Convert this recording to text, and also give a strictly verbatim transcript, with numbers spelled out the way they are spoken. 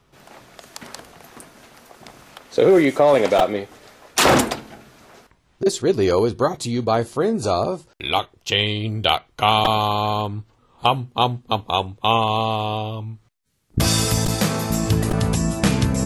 So who are you calling about me? This Ridley-O is brought to you by friends of Blockchain dot com. Hum, hum, hum, hum, hum.